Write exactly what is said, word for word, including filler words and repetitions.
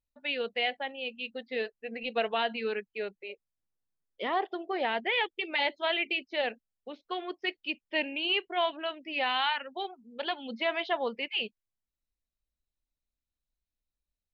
पे ही होते हैं, ऐसा नहीं है कि कुछ जिंदगी बर्बाद ही हो रखी होती है। यार तुमको याद है अपनी मैथ्स वाली टीचर, उसको मुझसे कितनी प्रॉब्लम थी यार। वो मतलब मुझे हमेशा बोलती थी।